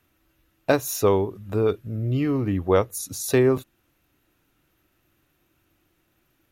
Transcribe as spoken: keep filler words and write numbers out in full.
As so, the newlyweds sail